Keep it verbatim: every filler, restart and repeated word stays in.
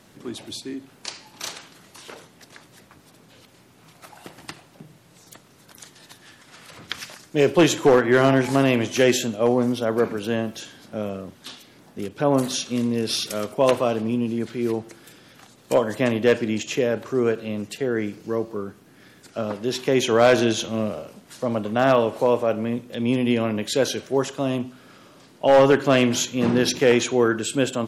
Please proceed. May it please the Court, Your Honors. My name is Jason Owens. I represent uh, the appellants in this uh, qualified immunity appeal, Faulkner County Deputies Chad Pruitt and Terry Roper. Uh, this case arises uh, from a denial of qualified immunity on an excessive force claim. All other claims in this case were dismissed on